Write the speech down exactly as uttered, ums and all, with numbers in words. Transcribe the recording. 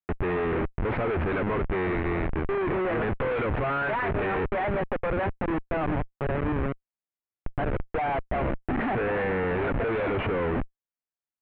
Este, vos sabés el amor que, que tienen todos los fans. Hace años te acordás que estábamos por ahí, Mar del Plata, la previa de los shows.